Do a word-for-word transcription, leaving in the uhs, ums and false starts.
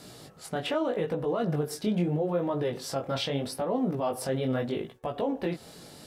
Сначала это была двадцатидюймовая модель с соотношением сторон двадцать один на девять, потом тридцать